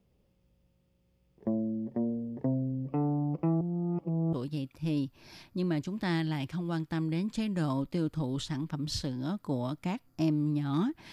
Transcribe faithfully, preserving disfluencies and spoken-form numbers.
Vậy thì nhưng mà chúng ta lại không quan tâm đến chế độ tiêu thụ sản phẩm sữa của các em nhỏ.